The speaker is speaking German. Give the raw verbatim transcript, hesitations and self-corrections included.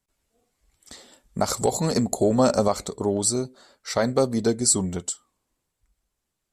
Nach Wochen im Koma erwacht Rose, scheinbar wieder gesundet.